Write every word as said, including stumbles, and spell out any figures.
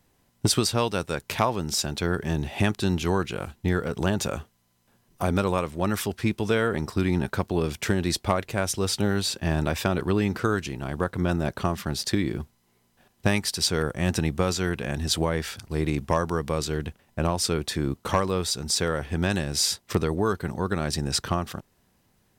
This was held at the Calvin Center in Hampton, Georgia, near Atlanta. I met a lot of wonderful people there, including a couple of Trinity's podcast listeners, and I found it really encouraging. I recommend that conference to you. Thanks to Sir Anthony Buzzard and his wife, Lady Barbara Buzzard, and also to Carlos and Sarah Jimenez for their work in organizing this conference.